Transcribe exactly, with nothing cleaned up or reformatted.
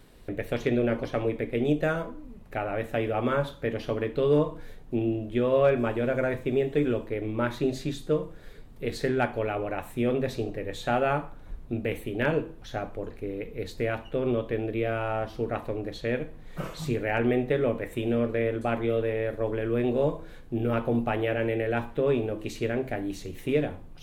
Empezó siendo una cosa muy pequeñita, cada vez ha ido a más, pero sobre todo yo el mayor agradecimiento y lo que más insisto es en la colaboración desinteresada vecinal, o sea, porque este acto no tendría su razón de ser si realmente los vecinos del barrio de Robleluengo no acompañaran en el acto y no quisieran que allí se hiciera.